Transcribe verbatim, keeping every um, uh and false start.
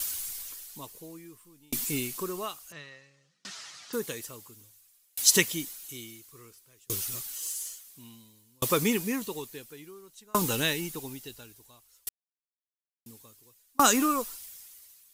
まあ、こういうふうに、えー、これは、えー、豊田勲君の知的、えー、プロレス大賞ですが、うん、やっぱり見る、見るところってやっぱりいろいろ違うんだね。いいとこ見てたりとかのかとか、まあいろいろ